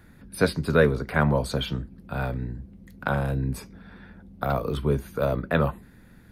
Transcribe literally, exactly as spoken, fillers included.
The session today was a Camwell session, um, and uh, it was with um, Emma.